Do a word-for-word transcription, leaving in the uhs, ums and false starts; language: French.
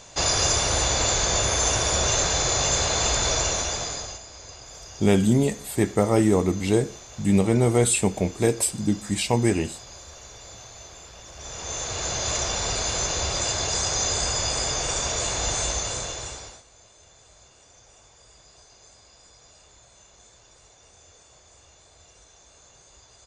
La ligne fait par ailleurs l'objet d'une rénovation complète depuis Chambéry.